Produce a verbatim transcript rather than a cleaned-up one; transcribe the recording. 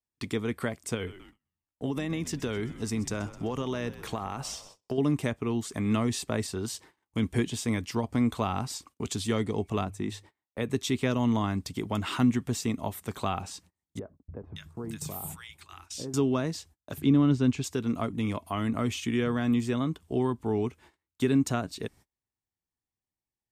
to give it a crack too. All they need to do is enter What a Lad class, all in capitals and no spaces, when purchasing a drop-in class, which is yoga or Pilates, at the checkout online to get one hundred percent off the class. Yep, that's a yep, free, that's class. free class. As always, if anyone is interested in opening your own O Studio around New Zealand or abroad, get in touch at